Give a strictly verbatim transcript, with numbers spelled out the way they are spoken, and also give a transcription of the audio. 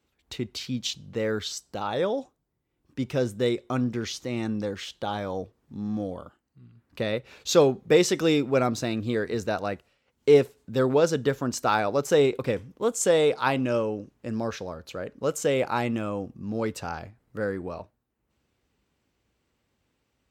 to teach their style because they understand their style more. Okay. So basically what I'm saying here is that like, if there was a different style, let's say, okay, let's say I know in martial arts, right? Let's say I know Muay Thai very well.